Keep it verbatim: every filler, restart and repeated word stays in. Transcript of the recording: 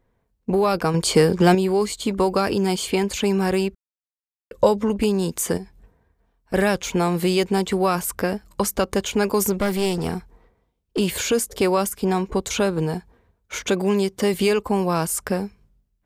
Błagam Cię, dla miłości Boga i Najświętszej Maryi, oblubienicy, racz nam wyjednać łaskę ostatecznego zbawienia i wszystkie łaski nam potrzebne, szczególnie tę wielką łaskę,